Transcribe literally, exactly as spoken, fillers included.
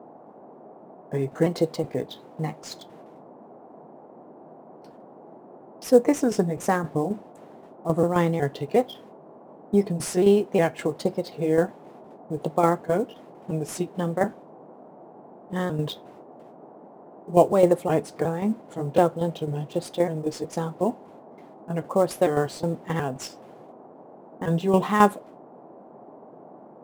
a printed ticket. Next. So this is an example of a Ryanair ticket. You can see the actual ticket here with the barcode and the seat number and what way the flight's going from Dublin to Manchester in this example. And of course there are some ads. And you will have